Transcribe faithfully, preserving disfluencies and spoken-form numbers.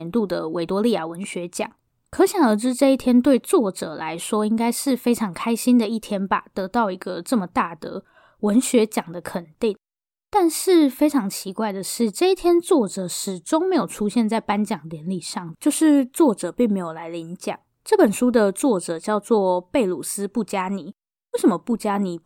年度的维多利亚文学奖。可想而知，这一天对作者来说应该是非常开心的一天吧，得到一个这么大的文学奖的肯定。但是非常奇怪的是，这一天作者始终没有出现在颁奖典礼上，就是作者并没有来领奖。这本书的作者叫做贝鲁斯·布加尼。为什么布加尼